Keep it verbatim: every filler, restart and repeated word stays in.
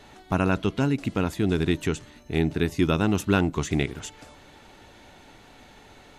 para la total equiparación de derechos entre ciudadanos blancos y negros.